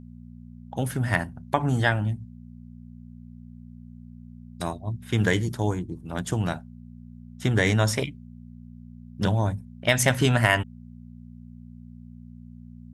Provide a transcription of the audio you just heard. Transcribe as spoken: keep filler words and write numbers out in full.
Cũng phim Hàn Park Min Young nhé. Đó, phim đấy thì thôi, nói chung là phim đấy nó sẽ, đúng rồi, em xem phim Hàn